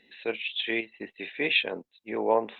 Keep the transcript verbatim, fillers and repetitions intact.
Research trees is efficient, you won't